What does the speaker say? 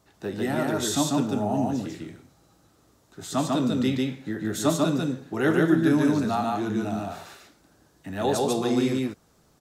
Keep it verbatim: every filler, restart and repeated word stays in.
that, that yeah, yeah, there's, there's something, something wrong with, with you. you. There's something, something deep, deep you're, you're something, something, whatever, whatever you're doing, doing is not good enough. enough. And else believe